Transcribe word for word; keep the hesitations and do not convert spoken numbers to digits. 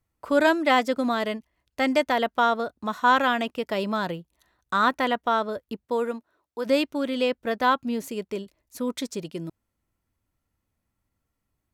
ഖുറം രാജകുമാരൻ തന്റെ തലപ്പാവ് മഹാറാണയ്ക്ക് കൈമാറി, ആ തലപ്പാവ് ഇപ്പോഴും ഉദയ്‌പൂരിലെ പ്രതാപ് മ്യൂസിയത്തിൽ സൂക്ഷിച്ചിരിക്കുന്നു.